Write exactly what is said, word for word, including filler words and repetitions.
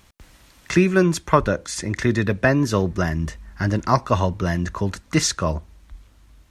Cleveland's products included a benzol blend and an alcohol blend called Discol.